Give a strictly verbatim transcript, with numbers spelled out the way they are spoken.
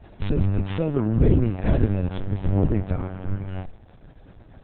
since the sun remaining adamant before they die.